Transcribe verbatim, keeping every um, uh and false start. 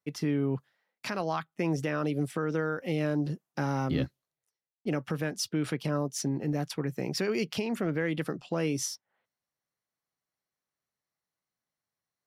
to kind of lock things down even further and, um, yeah. you know, prevent spoof accounts and, and that sort of thing. So it came from a very different place.